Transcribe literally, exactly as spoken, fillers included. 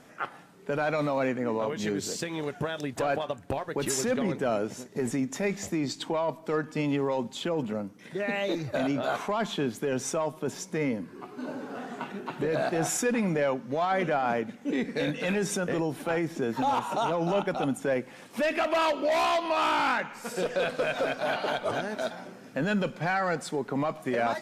that I don't know anything about music. I wish music. He was singing with Bradley Duff while the barbecue was going. What Sibby does is he takes these twelve, thirteen-year-old children Yay. and he crushes their self-esteem. They're, they're sitting there wide-eyed in innocent little faces, and they'll, they'll look at them and say, think about Walmart! And then the parents will come up to you after.